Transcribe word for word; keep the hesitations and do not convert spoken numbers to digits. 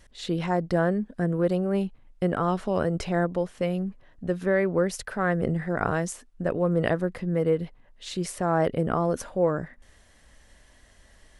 She had done, unwittingly, an awful and terrible thing, the very worst crime in her eyes that woman ever committed. She saw it in all its horror.